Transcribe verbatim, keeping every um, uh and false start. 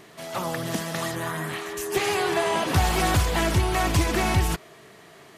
Oh, na, na, na.